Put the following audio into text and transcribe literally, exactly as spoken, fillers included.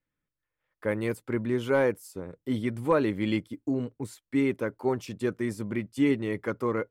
Конец приближается, и едва ли великий ум успеет окончить это изобретение, которое